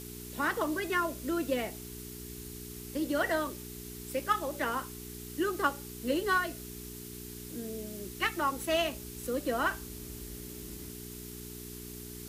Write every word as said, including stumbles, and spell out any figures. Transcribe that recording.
thỏa thuận với nhau đưa về, thì giữa đường sẽ có hỗ trợ lương thực, nghỉ ngơi, các đoàn xe sửa chữa.